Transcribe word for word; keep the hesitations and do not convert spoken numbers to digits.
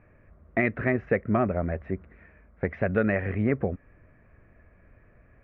intrinsèquement dramatique. Fait que ça donnait rien pour moi.